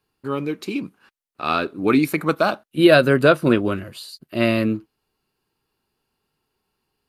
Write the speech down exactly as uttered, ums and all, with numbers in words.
on their team. Uh, what do you think about that? Yeah, they're definitely winners. And